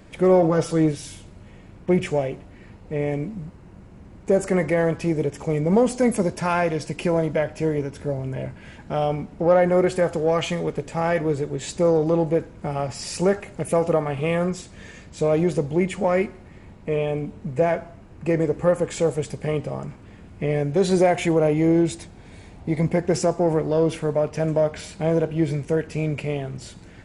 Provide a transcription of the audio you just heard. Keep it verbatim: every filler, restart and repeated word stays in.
It's good old Wesley's bleach white, and that's going to guarantee that it's clean. The most thing for the Tide is to kill any bacteria that's growing there. Um, what I noticed after washing it with the Tide was it was still a little bit uh, slick. I felt it on my hands. So I used a bleach white, and that gave me the perfect surface to paint on. And this is actually what I used. You can pick this up over at Lowe's for about ten bucks. I ended up using thirteen cans.